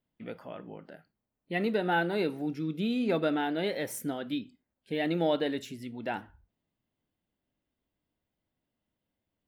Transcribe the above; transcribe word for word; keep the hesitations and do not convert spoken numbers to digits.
به کار برده. یعنی به معنای وجودی یا به معنای اسنادی که یعنی معادل چیزی بودن.